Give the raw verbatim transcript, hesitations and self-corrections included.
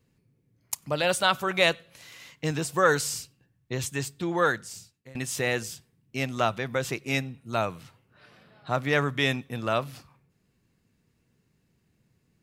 But let us not forget, in this verse, is these two words. And it says, in love. Everybody say, in love. Have you ever been in love?